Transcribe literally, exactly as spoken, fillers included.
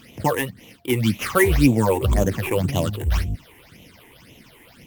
important in the crazy world of artificial intelligence.